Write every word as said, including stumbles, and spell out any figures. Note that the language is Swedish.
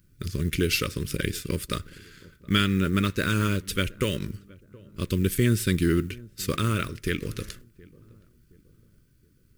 en sån klyscha som sägs ofta. Men, men att det är tvärtom. Att om det finns en Gud så är allt tillåtet.